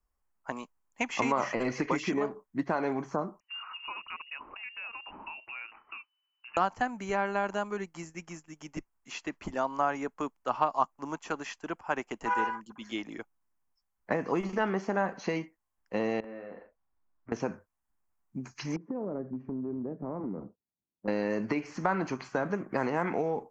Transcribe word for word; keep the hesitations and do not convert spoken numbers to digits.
Hani hep şeyi Ama düşünüyorum. ensekekini Başımın bir tane vursan zaten bir yerlerden böyle gizli gizli gidip işte planlar yapıp daha aklımı çalıştırıp hareket ederim gibi geliyor. evet, o yüzden mesela şey eee, mesela fiziksel olarak düşündüğümde, tamam mı? Eee Dex'i ben de çok isterdim. Yani hem o